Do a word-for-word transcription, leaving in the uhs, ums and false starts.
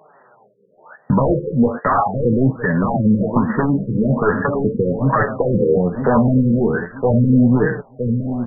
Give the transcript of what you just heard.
Both the stop evolution and the complete resuscitation are stable for many years, for many years, for many